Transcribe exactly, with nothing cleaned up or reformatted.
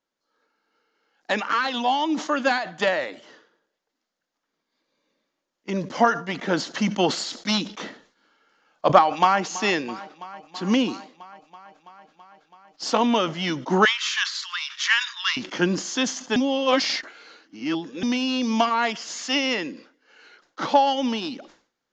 And I long for that day, in part because people speak about my sin to me. Some of you graciously, gently, consistently push me my sin. Call me